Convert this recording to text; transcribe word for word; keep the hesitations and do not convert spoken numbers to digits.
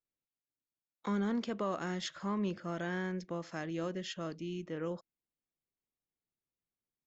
آنان که با اشکها میکارند با فریاد شادی درو